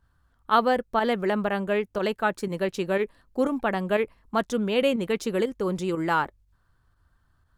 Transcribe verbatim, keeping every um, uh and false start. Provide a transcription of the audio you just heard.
அவர் பல விளம்பரங்கள், தொலைக்காட்சி நிகழ்ச்சிகள், குறும்படங்கள் மற்றும் மேடை நிகழ்ச்சிகளில் தோன்றியுள்ளார்.